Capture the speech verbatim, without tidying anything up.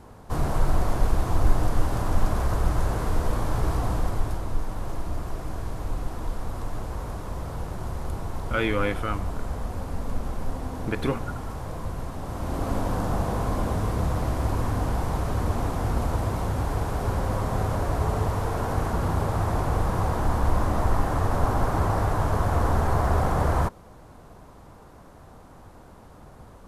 ايوه ايوه فاهم. بتروح.